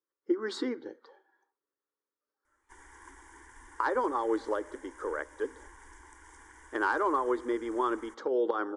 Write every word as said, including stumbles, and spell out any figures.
He received it. I don't always like to be corrected, and I don't always maybe want to be told I'm